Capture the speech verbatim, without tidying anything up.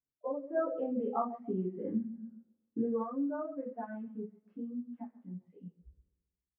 Also in the off-season, Luongo resigned his team's captaincy.